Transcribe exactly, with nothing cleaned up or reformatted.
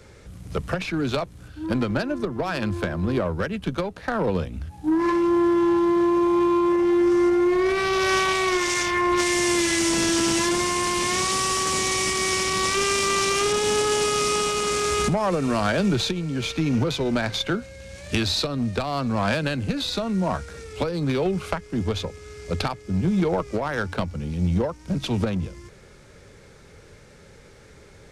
The pressure is up, and the men of the Ryan family are ready to go caroling. Marlon Ryan, the senior steam whistle master, his son Don Ryan, and his son Mark playing the old factory whistle atop the New York Wire Company in York, Pennsylvania.